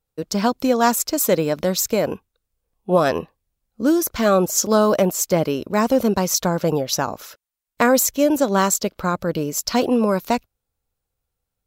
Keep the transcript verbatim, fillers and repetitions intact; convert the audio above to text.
to help the elasticity of their skin. one. Lose pounds slow and steady rather than by starving yourself. Our skin's elastic properties tighten more effectively